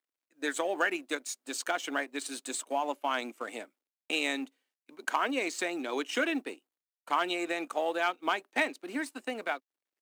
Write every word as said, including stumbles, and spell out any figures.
there's already dis- discussion, right? This is disqualifying for him. And Kanye is saying, no, it shouldn't be. Kanye then called out Mike Pence. But here's the thing about